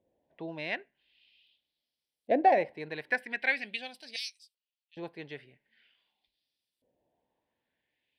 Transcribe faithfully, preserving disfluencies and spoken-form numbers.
του μεν, δεν τα δέχτηκε. Τελευταία στιγμή τράβησε πίσω Αναστασιάδης. Και σηκώθηκε και έφυγε.